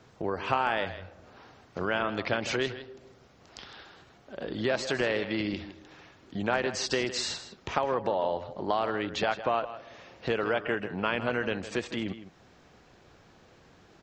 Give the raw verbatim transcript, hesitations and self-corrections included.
were high around the country. Uh, yesterday, the United States Powerball lottery jackpot hit a record nine hundred fifty